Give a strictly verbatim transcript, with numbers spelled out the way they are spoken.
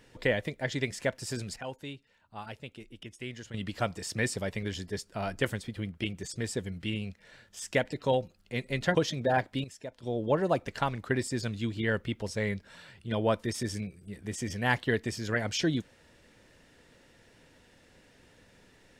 Okay, I think actually think skepticism is healthy. Uh, I think it, it gets dangerous when you become dismissive. I think there's a dis, uh, difference between being dismissive and being skeptical. In, in terms of pushing back, being skeptical, what are like the common criticisms you hear people saying, you know what, this isn't this isn't accurate, this is right? I'm sure you.